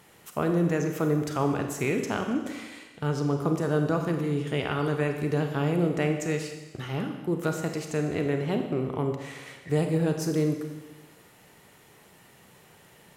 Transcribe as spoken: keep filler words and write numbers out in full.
Freundin, der sie von dem Traum erzählt haben. Also man kommt ja dann doch in die reale Welt wieder rein und denkt sich, naja, gut, was hätte ich denn in den Händen und wer gehört zu den